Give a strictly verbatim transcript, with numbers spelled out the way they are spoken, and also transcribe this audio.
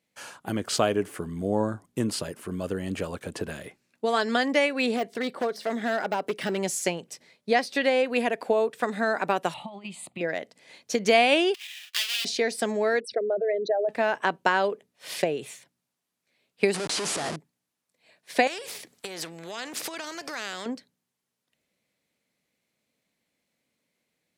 I'm excited for more insight from Mother Angelica today. Well, on Monday, we had three quotes from her about becoming a saint. Yesterday, we had a quote from her about the Holy Spirit. Today, I want to share some words from Mother Angelica about faith. Here's what she said. Faith is one foot on the ground